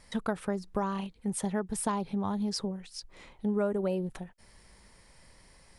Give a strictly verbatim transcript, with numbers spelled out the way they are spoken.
took her for his bride, and set her beside him on his horse, and rode away with her.